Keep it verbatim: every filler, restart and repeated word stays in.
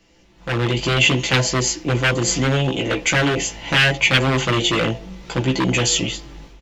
My education classes involved the slimming, electronics, hair, travel, furniture and computer industries.